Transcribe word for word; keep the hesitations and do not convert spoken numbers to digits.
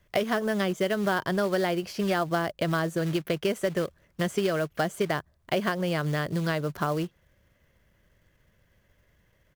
ꯑꯩꯍꯥꯛꯅ ꯉꯥꯏꯖꯔꯝꯕ ꯑꯅꯧꯕ ꯂꯥꯏꯔꯤꯛꯁꯤꯡ ꯌꯥꯎꯕ ꯑꯦꯃꯥꯖꯣꯟꯒꯤ ꯄꯦꯀꯦꯖ ꯑꯗꯨ ꯉꯁꯤ ꯌꯧꯔꯛꯄ ꯑꯁꯤꯗ ꯑꯩꯍꯥꯛꯅ ꯌꯥꯝꯅ ꯅꯨꯡꯉꯥꯏꯕ ꯐꯥꯎꯏ ꯫